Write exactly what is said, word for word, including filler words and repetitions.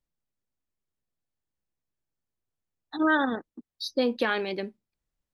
Ha, hiç denk gelmedim.